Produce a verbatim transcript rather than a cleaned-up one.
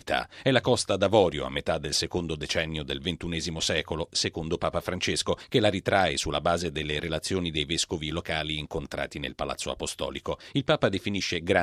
È la Costa d'Avorio a metà del secondo decennio del ventunesimo secolo, secondo Papa Francesco, che la ritrae sulla base delle relazioni dei vescovi locali incontrati nel Palazzo Apostolico. Il Papa definisce grande